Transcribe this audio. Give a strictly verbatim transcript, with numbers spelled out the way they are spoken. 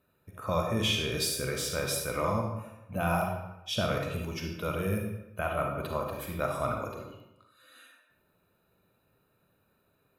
کاهش استرس و اضطراب در شرایطی که وجود داره در روابط عاطفی و خانوادگی.